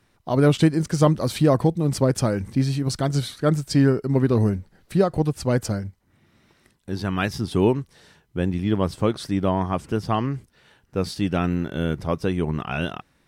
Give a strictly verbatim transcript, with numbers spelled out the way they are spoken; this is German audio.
Aber der besteht insgesamt aus vier Akkorden und zwei Zeilen, die sich über das ganze, das ganze Ziel immer wiederholen. Vier Akkorde, zwei Zeilen. Es ist ja meistens so, wenn die Lieder was Volksliederhaftes haben, dass die dann äh, tatsächlich auch ein Al-